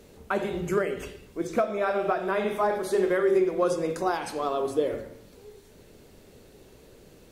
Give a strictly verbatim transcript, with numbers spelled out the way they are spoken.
I didn't drink, which cut me out of about ninety-five percent of everything that wasn't in class while I was there.